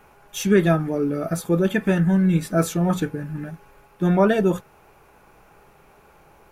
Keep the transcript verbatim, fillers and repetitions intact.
چی بگم والا، از خدا که پنهون نیست، از شما چه پنهونه. دنبال یه دختر